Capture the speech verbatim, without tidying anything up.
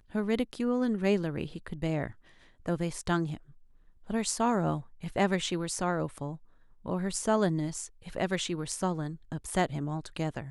Her ridicule and raillery he could bear, though they stung him. But her sorrow, if ever she were sorrowful, or her sullenness, if ever she were sullen, upset him altogether.